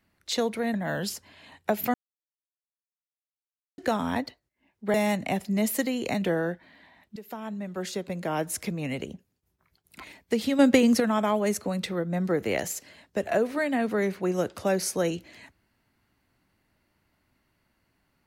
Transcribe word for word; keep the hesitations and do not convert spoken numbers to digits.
childreners affirm God rather than ethnicity and or define membership in God's community. The human beings are not always going to remember this, but over and over, if we look closely,